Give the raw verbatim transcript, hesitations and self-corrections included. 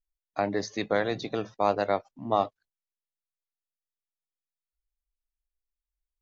and is the biological father of Mark.